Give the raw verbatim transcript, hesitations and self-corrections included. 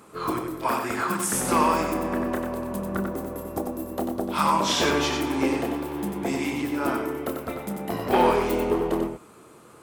Хоть падай, хоть стой, а он шепчет мне: бери гитару, пой.